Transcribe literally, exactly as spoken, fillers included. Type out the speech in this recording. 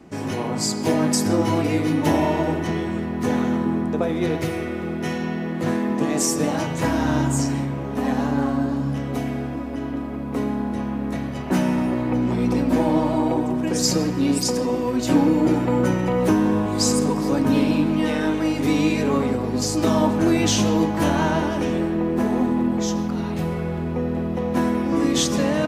Господь з твоїм мов'ям. Давай вірити. Ти свята земля. Ми йдемо в присутність твою, з поклонінням і вірою знов ми шукаємо.